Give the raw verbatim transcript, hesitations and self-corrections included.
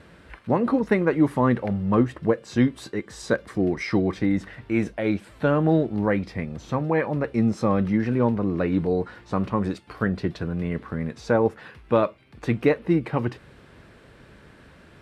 One cool thing that you'll find on most wetsuits, except for shorties, is a thermal rating. Somewhere on the inside, usually on the label, sometimes it's printed to the neoprene itself, but to get the cover